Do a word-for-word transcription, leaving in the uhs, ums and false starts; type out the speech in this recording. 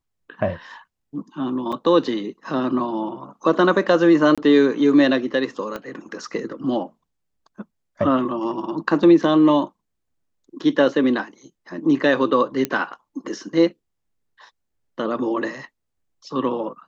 はい。あの、当時、あの、渡辺和美さんっていう有名なギタリストおられるんですけれども、はい。あの、和美さんのギターセミナーににかいほど出たんですね。たらもうね、その